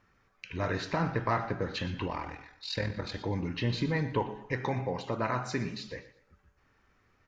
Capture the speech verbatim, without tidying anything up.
La restante parte percentuale, sempre secondo il censimento, è composta da razze miste.